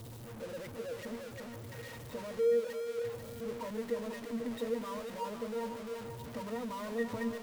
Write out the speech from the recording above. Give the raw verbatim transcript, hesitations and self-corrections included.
দেখতে পাচ্ছেন তোমাদের পুরো কমিউনিটি আমাদের টিম টিম চাইলে মা তোমরা মা অনলাইন পয়েন্ট